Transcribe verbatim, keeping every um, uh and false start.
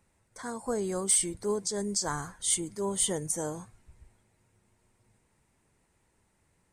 它会有许多挣扎，许多选择